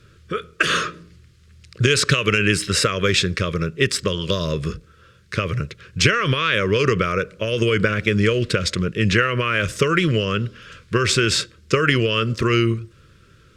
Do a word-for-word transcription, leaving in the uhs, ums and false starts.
This covenant is the salvation covenant. It's the love covenant. Jeremiah wrote about it all the way back in the Old Testament. In Jeremiah thirty-one, verses thirty-one through